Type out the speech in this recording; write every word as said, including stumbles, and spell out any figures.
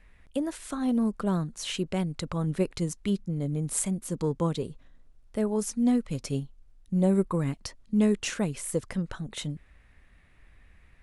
In the final glance she bent upon Victor's beaten and insensible body, there was no pity, no regret, no trace of compunction.